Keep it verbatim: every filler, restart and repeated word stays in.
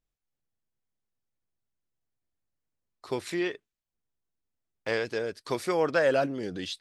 Kofi, evet evet, Kofi orada elenmiyordu işte.